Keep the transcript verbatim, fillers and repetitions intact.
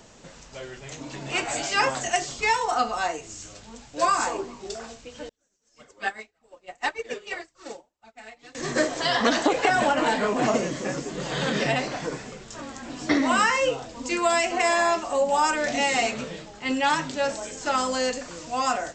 It's just a shell of ice. Why? It's very cool. Yeah, everything here is cool. Okay. You don't want to have a water. Okay. Why do I have a water egg and not just solid water?